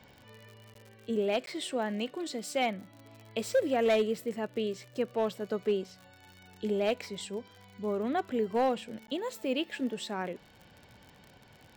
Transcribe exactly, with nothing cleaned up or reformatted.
Οι λέξεις σου ανήκουν σε σένα. Εσύ διαλέγεις τι θα πεις και πώς θα το πεις. Οι λέξεις σου μπορούν να πληγώσουν ή να στηρίξουν τους άλλους.